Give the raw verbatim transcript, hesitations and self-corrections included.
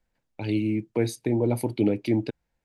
Ahí pues tengo la fortuna de que